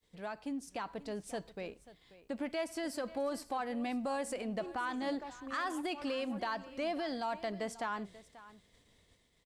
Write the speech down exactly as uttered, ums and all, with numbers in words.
Rakhine's capital Satwe. The protesters oppose foreign members in the panel as they claim that they will not understand